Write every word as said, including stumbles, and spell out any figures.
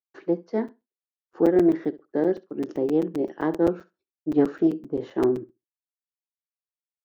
Flecha fueron ejecutados por el taller de Adolphe Geoffroy Deschamps.